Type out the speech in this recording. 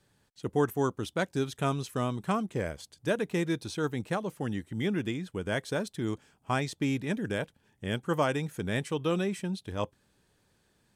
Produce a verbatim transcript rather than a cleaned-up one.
Support for Perspectives comes from Comcast, dedicated to serving California communities with access to high-speed internet and providing financial donations to help